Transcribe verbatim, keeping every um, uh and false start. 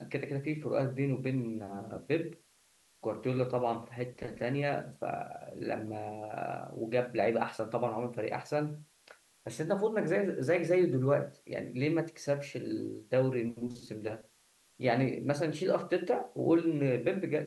كده كده في فروقات بينه وبين آه، بيب. جوارديولا طبعا في حتة تانية، فلما وجاب لعيبة أحسن طبعا، عمل فريق أحسن. بس أنت المفروض إنك زي زي زيه دلوقتي، يعني ليه ما تكسبش الدوري الموسم ده؟ يعني مثلا شيل أرتيتا وقول إن بيب